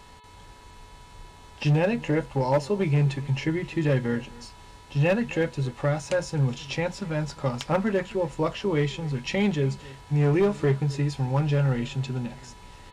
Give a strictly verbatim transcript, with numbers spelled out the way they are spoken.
Genetic drift will also begin to contribute to divergence. Genetic drift is a process in which chance events cause unpredictable fluctuations or changes in the allele frequencies from one generation to the next.